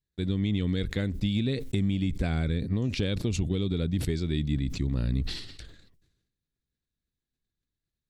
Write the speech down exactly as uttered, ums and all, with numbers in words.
predominio mercantile e militare, non certo su quello della difesa dei diritti umani.